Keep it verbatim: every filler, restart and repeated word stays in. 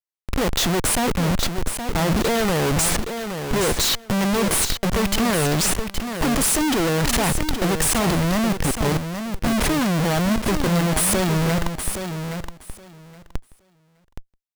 which with excitement all the airwaves, which, in the midst of their terrors, had the singular effect of exciting many people, and filling them with an insane